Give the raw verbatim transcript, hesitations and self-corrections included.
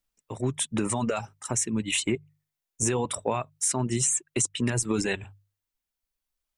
Route de Vendat, tracé modifié, zéro trois, cent dix Espinasse-Vozelle